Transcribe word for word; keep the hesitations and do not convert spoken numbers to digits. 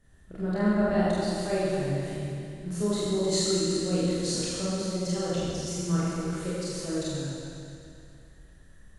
But Madame Babette was afraid of anything, and thought it more discreet to wait for such crumbs of intelligence as he might think fit to throw to her.